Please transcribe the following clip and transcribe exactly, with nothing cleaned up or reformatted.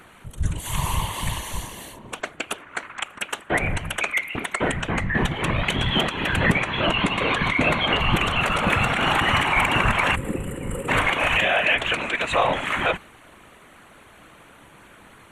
Yeah, action with the assault.